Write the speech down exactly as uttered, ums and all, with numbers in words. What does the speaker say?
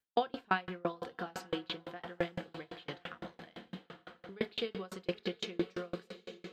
forty-five-year-old Glaswegian veteran Richard Hamilton. Richard was addicted to drugs